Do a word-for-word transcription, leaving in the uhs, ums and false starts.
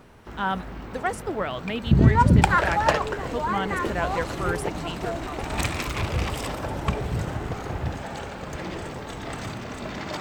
Um, the rest of the world may be more interested in the fact that Pokemon has put out their first like major.